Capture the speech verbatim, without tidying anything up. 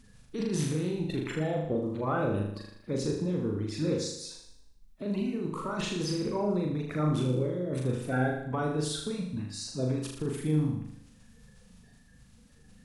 It is vain to trample the violet, as it never resists, and he who crushes it only becomes aware of the fact by the sweetness of its perfume.